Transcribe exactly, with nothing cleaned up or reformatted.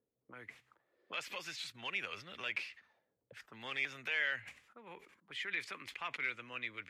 Like, well, I suppose it's just money, though, isn't it? Like, if the money isn't there, oh, but surely if something's popular, the money would